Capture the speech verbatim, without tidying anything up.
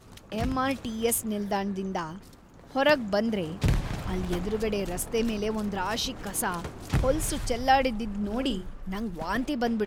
MRTS. ನಿಲ್ದಾಣದಿಂದ ಹೊರಗ್ ಬಂದ್ರೆ ಅಲ್ಲ್ ಎದುರುಗಡೆ ರಸ್ತೆ ಮೇಲೆ ಒಂದ್ರಾಶಿ ಕಸ, ಹೊಲ್ಸು ಚೆಲ್ಲಾಡಿದ್ದಿದ್ ನೋಡಿ ನಂಗ್ ವಾಂತಿ ಬಂದ್ಬಿಡ್ತು.